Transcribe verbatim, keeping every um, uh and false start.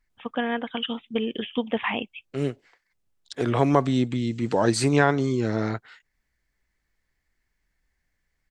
بفكر ان انا ادخل شخص بالاسلوب ده في حياتي. مم. اللي هم بي بي بيبقوا عايزين يعني